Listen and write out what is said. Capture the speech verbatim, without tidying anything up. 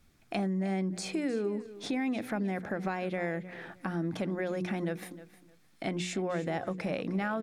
And then two, hearing it from their provider um, can really kind of ensure that, okay, now